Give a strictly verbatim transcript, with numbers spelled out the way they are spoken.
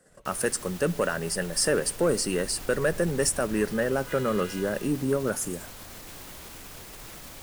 a fets contemporanis en les seves poesies permeten d'establir-ne la cronologia i biografia.